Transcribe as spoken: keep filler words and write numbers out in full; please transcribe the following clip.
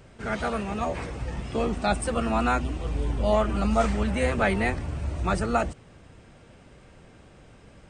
कांटा बनवाना हो तो उस्ताद से बनवाना, और नंबर बोल दिए हैं भाई ने माशाल्लाह।